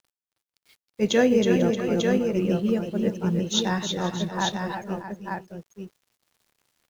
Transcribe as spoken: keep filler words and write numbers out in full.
به‌جای ریاکاری بدهی خودتان به شهر یا به پردازید.